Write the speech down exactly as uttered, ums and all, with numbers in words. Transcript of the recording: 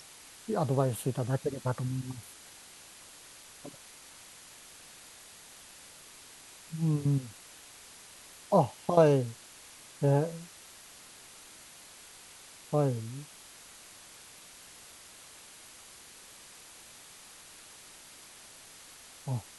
アドバイスいただければと思います。うん。あ、はい。え、はい。あ、